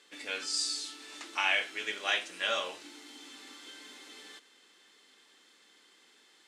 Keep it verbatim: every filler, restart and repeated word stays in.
because I really would like to know